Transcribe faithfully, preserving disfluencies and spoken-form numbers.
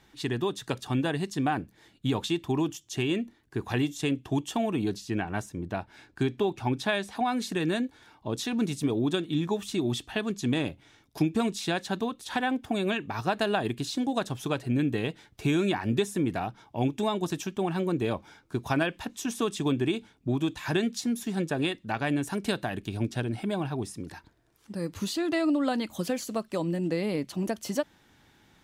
실에도 즉각 전달을 했지만 이 역시 도로 주체인 그 관리 주체인 도청으로 이어지지는 않았습니다. 그 또 경찰 상황실에는 어 칠 분 뒤쯤에 오전 일곱 시 오십팔 분쯤에 궁평 지하차도 차량 통행을 막아달라 이렇게 신고가 접수가 됐는데 대응이 안 됐습니다. 엉뚱한 곳에 출동을 한 건데요. 그 관할 파출소 직원들이 모두 다른 침수 현장에 나가 있는 상태였다 이렇게 경찰은 해명을 하고 있습니다. 네, 부실 대응 논란이 거셀 수밖에 없는데 정작 지자